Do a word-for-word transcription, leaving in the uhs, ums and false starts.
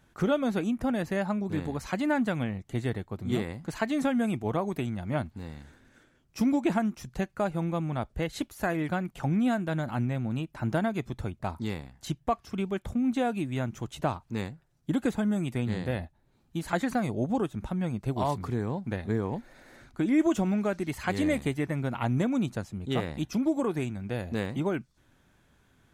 그러면서 인터넷에 한국일보가 네. 사진 한 장을 게재를 했거든요. 예. 그 사진 설명이 뭐라고 돼 있냐면 네. 중국의 한 주택가 현관문 앞에 십사 일간 격리한다는 안내문이 단단하게 붙어 있다. 예. 집 밖 출입을 통제하기 위한 조치다. 네. 이렇게 설명이 돼 있는데 네. 이 사실상의 오보로 지금 판명이 되고 아, 있습니다. 아, 그래요? 네. 왜요? 그 일부 전문가들이 사진에 예. 게재된 건 안내문이 있지 않습니까? 예. 이 중국어로 돼 있는데 네. 이걸